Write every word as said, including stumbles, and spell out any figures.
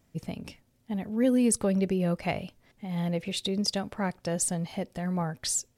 you think. And it really is going to be okay. And if your students don't practice and hit their marks,